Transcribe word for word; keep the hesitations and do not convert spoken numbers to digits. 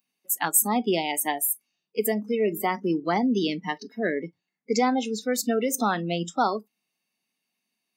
outside the I S S, it's unclear exactly when the impact occurred. The damage was first noticed on May twelfth,